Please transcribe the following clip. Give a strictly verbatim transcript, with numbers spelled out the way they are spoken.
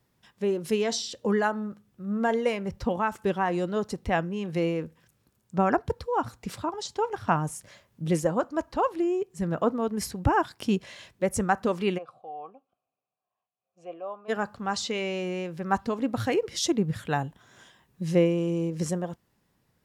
ו- ויש עולם מלא, מטורף ברעיונות וטעמים, ובעולם פתוח, תבחר מה שטוב לך, אז לזהות מה טוב לי, זה מאוד מאוד מסובך, כי בעצם מה טוב לי לאכול, זה לא אומר רק מה ש... ומה טוב לי בחיים שלי בכלל, ו... וזה מרתק.